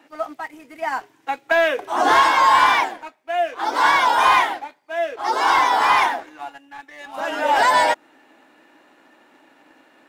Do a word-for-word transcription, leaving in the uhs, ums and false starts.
puluh empat Hijriah. Takbir. Allah. Takbir. Allah. Takbir. Allah. Sallu ala Nabi Muhammad.